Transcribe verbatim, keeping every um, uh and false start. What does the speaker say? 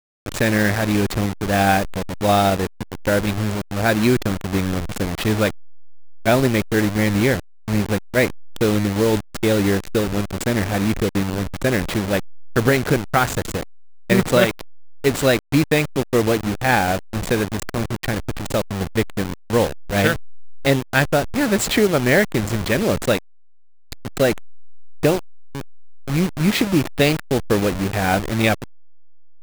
sinner. How do you atone for that? Blah, blah, blah. There's people starving. He's like, well, how do you atone for being a willful sinner? She's like, I only make thirty grand a year. And he's like, right. So in the world scale, you're still a willful sinner. How do you feel being a willful sinner? And she was like, her brain couldn't process it. And it's like, it's like, be thankful for what you have instead of just constantly trying to put yourself in the victim role, right? Sure. And I thought, yeah, that's true of Americans in general. It's like, it's like, don't, you, you should be thankful for what you have and the opportunity